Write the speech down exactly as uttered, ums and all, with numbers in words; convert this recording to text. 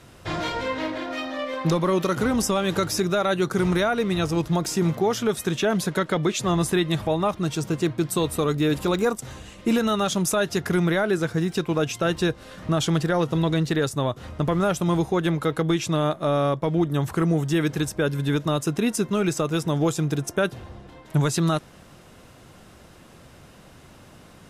Доброе утро, Крым. С вами, как всегда, радио Крым Реалии. Меня зовут Максим Кошелев. Встречаемся, как обычно, на средних волнах на частоте пятьсот сорок девять килогерц или на нашем сайте Крым Реалии. Заходите туда, читайте наши материалы, это много интересного. Напоминаю, что мы выходим, как обычно, по будням в Крыму в девять тридцать пять, в девятнадцать тридцать, ну или, соответственно, в восемь тридцать пять, в восемнадцать.